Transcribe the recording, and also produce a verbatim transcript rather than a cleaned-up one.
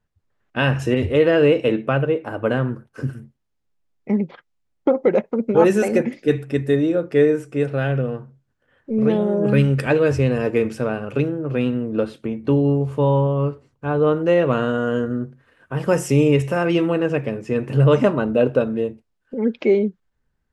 Ah, sí, era de el padre Abraham. Pero Por no eso es que, sé. que, que te digo que es que es raro. Ring, No. ring, algo así en la que empezaba. Ring, ring, los pitufos, ¿a dónde van? Algo así, estaba bien buena esa canción, te la voy a mandar también. Ok.